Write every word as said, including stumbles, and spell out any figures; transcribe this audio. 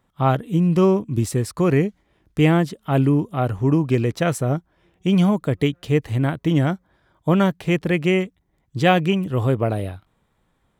ᱟᱨ ᱤᱧ ᱫᱚ ᱵᱤᱥᱮᱥ ᱠᱚᱨᱮ ᱯᱮᱸᱭᱟᱡ, ᱟᱹᱞᱩ ᱟᱨ ᱦᱩᱲᱩ ᱜᱮᱞᱮ ᱪᱟᱥᱟ᱾ ᱤᱧᱦᱚᱸ ᱠᱟᱹᱴᱤᱡ ᱠᱷᱮᱛ ᱦᱮᱱᱟᱜ ᱛᱤᱧᱟᱹ᱾ ᱚᱱᱟ ᱠᱷᱮᱛ ᱨᱮᱜᱮ ᱡᱟᱜᱤᱧ ᱨᱚᱦᱚᱭ ᱵᱟᱲᱟᱭᱟ᱾